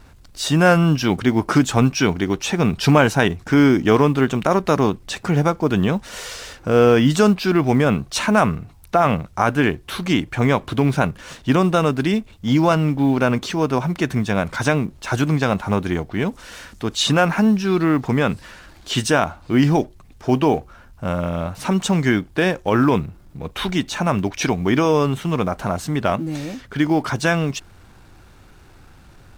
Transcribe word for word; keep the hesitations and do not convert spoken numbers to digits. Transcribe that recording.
지난주 그리고 그 전주 그리고 최근 주말 사이 그 여론들을 좀 따로따로 체크를 해봤거든요. 어, 이전 주를 보면 차남, 땅, 아들, 투기, 병역, 부동산 이런 단어들이 이완구라는 키워드와 함께 등장한 가장 자주 등장한 단어들이었고요. 또 지난 한 주를 보면 기자, 의혹, 보도, 어, 삼청교육대, 언론, 뭐 투기, 차남, 녹취록 뭐 이런 순으로 나타났습니다. 네. 그리고 가장